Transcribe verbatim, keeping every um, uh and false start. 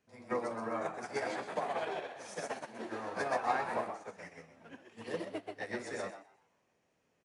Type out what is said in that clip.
seventeen girls in a row. Because he actually fucked seventeen girls. No, I fucked seventeen. You did? Yeah, you'll see how.